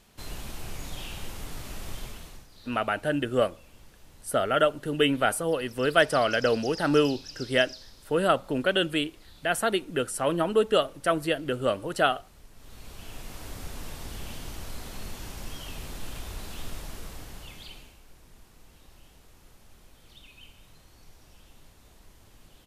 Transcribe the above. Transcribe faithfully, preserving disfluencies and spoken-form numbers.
mà bản thân được hưởng. Sở Lao động Thương binh và Xã hội với vai trò là đầu mối tham mưu, thực hiện, phối hợp cùng các đơn vị đã xác định được sáu nhóm đối tượng trong diện được hưởng hỗ trợ.